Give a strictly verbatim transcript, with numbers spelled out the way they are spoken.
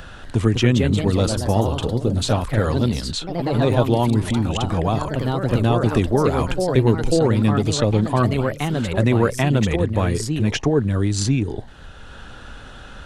The Virginians were less volatile than the South Carolinians, and they had long refused to go out. But now that they were out, they were pouring into the Southern Army, and they were animated by an extraordinary zeal.